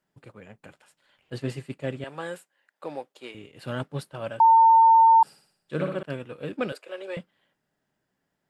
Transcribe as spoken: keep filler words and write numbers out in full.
que juegan cartas. Lo especificaría más como que son apostadoras. Yo lo catalogo. es- Bueno, es que el anime